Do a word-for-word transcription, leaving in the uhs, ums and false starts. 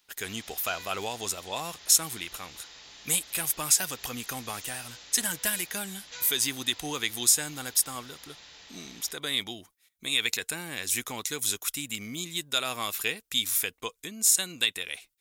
Connu pour faire valoir vos avoirs sans vous les prendre. Mais quand vous pensez à votre premier compte bancaire, tu sais, dans le temps à l'école, là, vous faisiez vos dépôts avec vos scènes dans la petite enveloppe. Là. Hum, c'était bien beau. Mais avec le temps, ce vieux compte-là vous a coûté des milliers de dollars en frais, puis vous ne faites pas une scène d'intérêt.